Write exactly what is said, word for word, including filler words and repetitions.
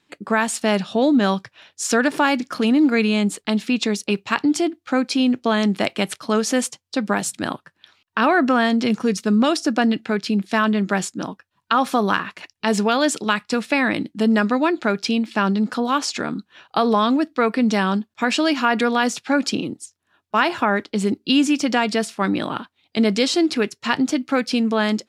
grass-fed whole milk, certified clean ingredients, and features a patented protein blend that gets closest to breast milk. Our blend includes the most abundant protein found in breast milk, alpha-lac, as well as lactoferrin, the number one protein found in colostrum, along with broken down, partially hydrolyzed proteins. ByHeart is an easy-to-digest formula. In addition to its patented protein blend,